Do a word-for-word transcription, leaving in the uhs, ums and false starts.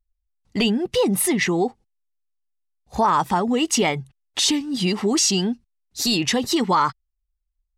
灵变自如。化繁为简，真于无形，一砖一瓦，